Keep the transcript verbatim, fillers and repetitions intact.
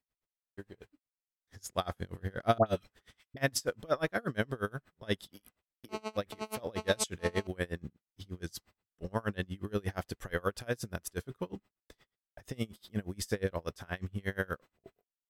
You're good. He's laughing over here. Uh, and so, but like I remember, like he, he, like it felt like yesterday when he was born, and you really have to prioritize, and that's difficult. I think you know we say it all the time here.